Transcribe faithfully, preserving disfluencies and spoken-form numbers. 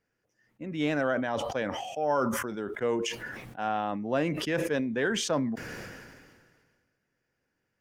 Indiana right now is playing hard for their coach. Um, Lane Kiffin, there's some